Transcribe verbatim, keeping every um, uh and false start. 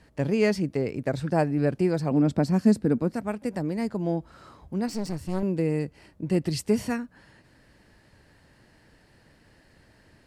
te ríes y te, y te resulta divertidos algunos pasajes, pero por otra parte también hay como una sensación de, de tristeza